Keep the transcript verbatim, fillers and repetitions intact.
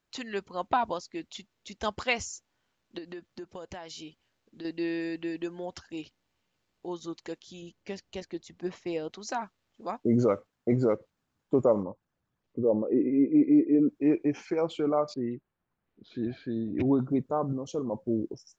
tu ne le prends pas parce que tu tu t'empresses de, de, de partager, de, de, de, de montrer aux autres que qui, qu'est-ce qu'est-ce que tu peux faire, tout ça, tu vois? Exact, exact, totalement, totalement. Et, et, et, et, et, et faire cela, c'est, c'est, c'est regrettable non seulement pour